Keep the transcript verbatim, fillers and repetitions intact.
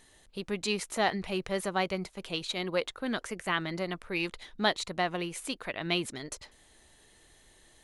He produced certain papers of identification which Quinnox examined and approved, much to Beverly's secret amazement.